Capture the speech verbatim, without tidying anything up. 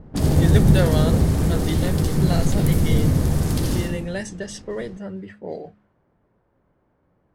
He looked around, but the empty plaza again, feeling less desperate than before.